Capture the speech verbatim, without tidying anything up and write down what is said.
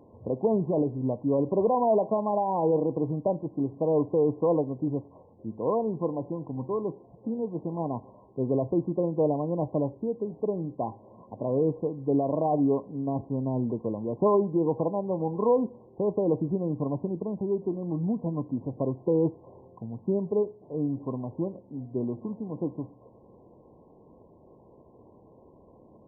Frecuencia Legislativa, el programa de la Cámara de Representantes que les trae a ustedes todas las noticias y toda la información, como todos los fines de semana, desde las seis y treinta de la mañana hasta las siete y treinta, a través de la Radio Nacional de Colombia. Soy Diego Fernando Monroy, jefe de la Oficina de Información y Prensa, y hoy tenemos muchas noticias para ustedes, como siempre, e información de los últimos hechos